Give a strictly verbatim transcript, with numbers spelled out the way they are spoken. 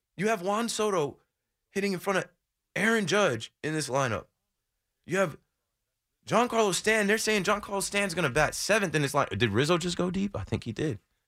You have Juan Soto hitting in front of Aaron Judge in this lineup. You have Giancarlo Stanton. They're saying Giancarlo Stanton's going to bat seventh in this lineup. Did Rizzo just go deep? I think he did.